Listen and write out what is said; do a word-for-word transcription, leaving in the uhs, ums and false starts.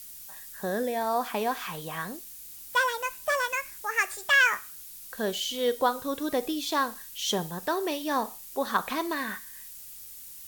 河流还有海洋。再来呢，再来呢，我好期待哦！可是光秃秃的地上什么都没有，不好看嘛。